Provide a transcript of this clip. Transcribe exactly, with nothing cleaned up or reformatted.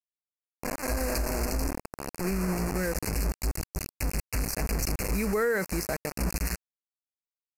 We were a few seconds. You were a few seconds.